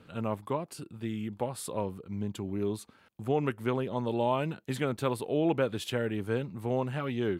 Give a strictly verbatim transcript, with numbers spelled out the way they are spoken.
And I've got the boss of Mental Wheels, Vaughan McVilly, on the line. He's going to tell us all about this charity event. Vaughan, how are you?